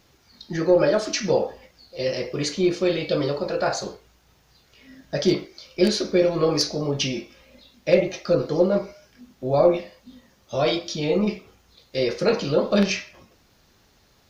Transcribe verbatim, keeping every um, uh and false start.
Jogou o melhor futebol. É, é por isso que foi eleito a melhor contratação. Aqui, ele superou nomes como de Eric Cantona, Roy Keane, é, Frank Lampard,